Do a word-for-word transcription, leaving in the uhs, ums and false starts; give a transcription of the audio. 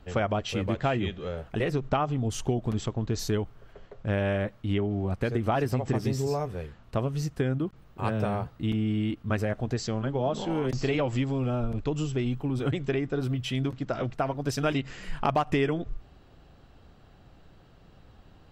foi abatido, foi abatido e caiu. É. Aliás, eu tava em Moscou quando isso aconteceu. É, e eu até você, dei várias entrevistas. Lá, velho? Tava visitando. Ah, é, tá. E, mas aí aconteceu um negócio, Nossa. eu entrei ao vivo na, em todos os veículos, eu entrei transmitindo o que, tá, o que tava acontecendo ali. Abateram